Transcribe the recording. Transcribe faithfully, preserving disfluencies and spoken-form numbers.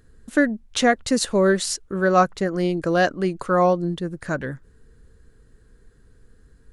Clifford checked his horse reluctantly and gladly crawled into the cutter.